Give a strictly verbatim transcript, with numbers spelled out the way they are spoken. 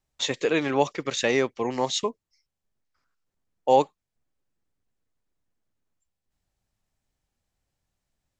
O sea, estar en el bosque perseguido por un oso o